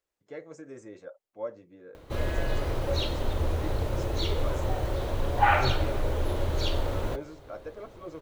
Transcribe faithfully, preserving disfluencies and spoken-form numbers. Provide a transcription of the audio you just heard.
O que é que você deseja? Pode vir a você pode conseguir fazer, pelo menos até pela filosofia